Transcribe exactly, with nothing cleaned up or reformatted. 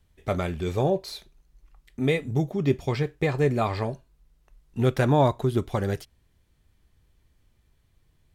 pas mal de ventes, mais beaucoup des projets perdaient de l'argent, notamment à cause de problématiques.